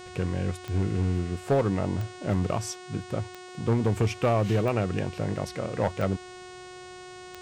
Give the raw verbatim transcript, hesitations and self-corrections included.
med just hur, hur formen ändras lite. De, de första delarna är väl egentligen ganska raka.